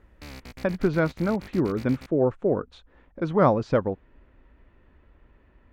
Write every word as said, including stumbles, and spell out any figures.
had possessed no fewer than four forts, as well as several